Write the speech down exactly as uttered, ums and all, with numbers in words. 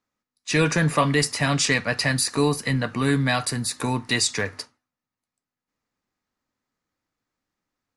Children from this township attend schools in the Blue Mountain School District.